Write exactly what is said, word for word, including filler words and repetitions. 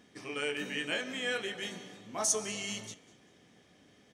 Hleri by nemieli by maso mýť.